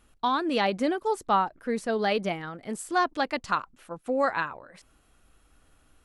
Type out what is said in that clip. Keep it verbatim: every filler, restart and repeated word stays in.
On the identical spot, Crusoe lay down and slept like a top for four hours.